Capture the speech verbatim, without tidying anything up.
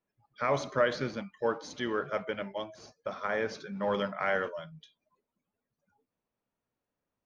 House prices in Portstewart have been amongst the highest in Northern Ireland.